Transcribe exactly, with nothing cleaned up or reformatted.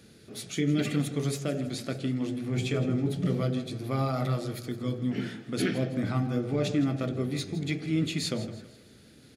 Z przyjemnością skorzystaliby z takiej możliwości, aby móc prowadzić dwa razy w tygodniu bezpłatny handel właśnie na targowisku, gdzie klienci są.